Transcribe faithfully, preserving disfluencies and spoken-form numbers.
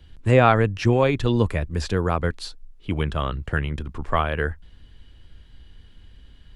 "They are a joy to look at, Mister Roberts," he went on, turning to the proprietor.